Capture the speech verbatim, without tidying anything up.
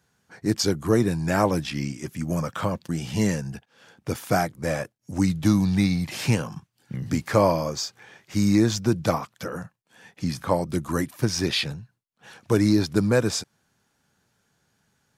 It's a great analogy if you want to comprehend the fact that we do need him, mm-hmm. because he is the doctor. He's called the great physician, but he is the medicine.